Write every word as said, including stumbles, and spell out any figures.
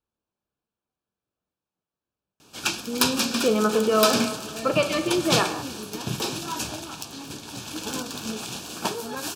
Mm, tiene más sentido ahora. Porque yo soy sincera,